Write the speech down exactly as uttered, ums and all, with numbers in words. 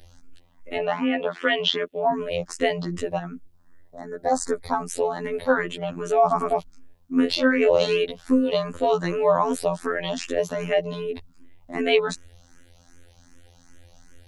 and the hand of friendship warmly extended to them, and the best of counsel and encouragement was offered. Material aid, food and clothing were also furnished as they had need, and they were